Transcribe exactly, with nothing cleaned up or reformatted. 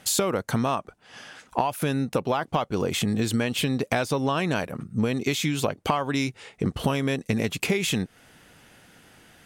soda come up. Often, the black population is mentioned as a line item when issues like poverty, employment, and education